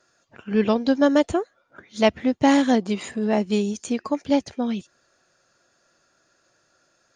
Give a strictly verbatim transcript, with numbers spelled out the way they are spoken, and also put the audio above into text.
Le lendemain matin, la plupart des feux avaient été complètement éteints.